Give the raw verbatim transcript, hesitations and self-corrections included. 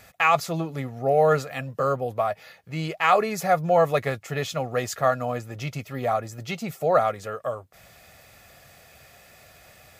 absolutely roars and burbles by. The Audis have more of like a traditional race car noise. The G T three Audis, the G T four Audis are, are